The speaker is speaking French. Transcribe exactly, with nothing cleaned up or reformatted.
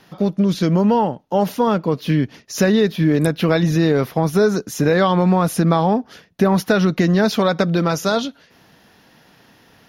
Raconte-nous ce moment, enfin, quand tu, ça y est, tu es naturalisée française. C'est d'ailleurs un moment assez marrant. T'es en stage au Kenya, sur la table de massage.